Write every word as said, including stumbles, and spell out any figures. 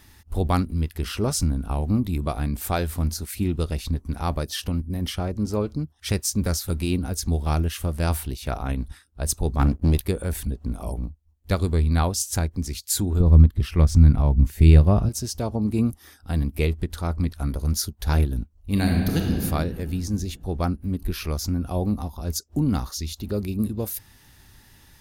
Probanden mit geschlossenen Augen, die über einen Fall von zu viel berechneten Arbeitsstunden entscheiden sollten, schätzten das Vergehen als moralisch verwerflicher ein als Probanden mit geöffneten Augen. Darüber hinaus zeigten sich Zuhörer mit geschlossenen Augen fairer, als es darum ging, einen Geldbetrag mit anderen zu teilen. In einem dritten Fall erwiesen sich Probanden mit geschlossenen Augen auch als unnachsichtiger gegenüber